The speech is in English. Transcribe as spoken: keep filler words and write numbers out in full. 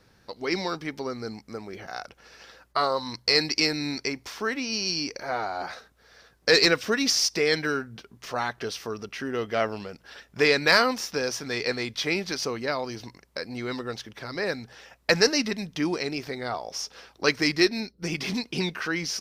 way more people in than than we had, um, and in a pretty uh, in a pretty standard practice for the Trudeau government, they announced this and they and they changed it so yeah, all these new immigrants could come in, and then they didn't do anything else. Like they didn't they didn't increase